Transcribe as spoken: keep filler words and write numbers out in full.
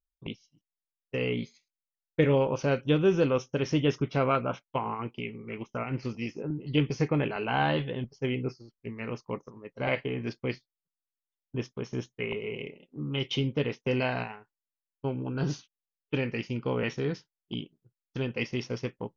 dieciséis. Pero, o sea, yo desde los trece ya escuchaba Daft Punk y me gustaban sus discos. Yo empecé con el Alive, empecé viendo sus primeros cortometrajes, después, después, este, me eché Interestela como unas treinta y cinco veces y treinta y seis hace poco.